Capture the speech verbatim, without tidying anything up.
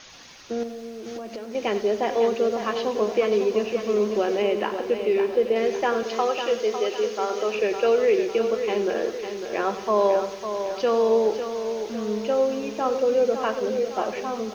嗯，我整体感觉在欧洲的话，生活便利一定是不如国内的。就比如这边像超市这些地方，都是周日一定不开门，然后周嗯周一到周六的话，可能是早上